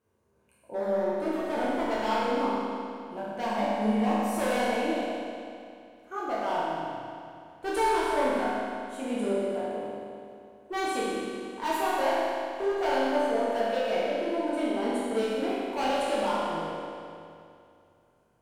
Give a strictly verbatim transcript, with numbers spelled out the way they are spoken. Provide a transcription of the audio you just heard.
ओह, तो रुको रुको बता दूं ना। लगता है पूरी रात सोया नहीं है। हाँ बता रही हूँ। तो चल ना फोन कर। शिवी जोर देकर बोली। नहीं शिवी, ऐसा कर, तू करण को फोन करके कह दे कि वो मुझे लंच ब्रेक में कॉलेज के बाहर मिले।